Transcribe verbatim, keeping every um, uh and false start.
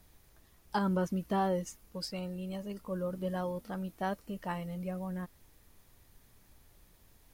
Ambas mitades poseen líneas del color de la otra mitad que caen en diagonal.